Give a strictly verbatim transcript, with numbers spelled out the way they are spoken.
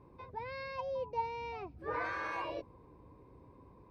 Friday. Friday.